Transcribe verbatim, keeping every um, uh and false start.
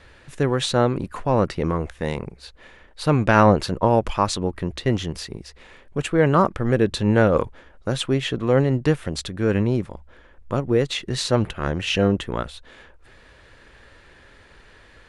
if there were some equality among things, some balance in all possible contingencies, which we are not permitted to know, lest we should learn indifference to good and evil, but which is sometimes shown to us,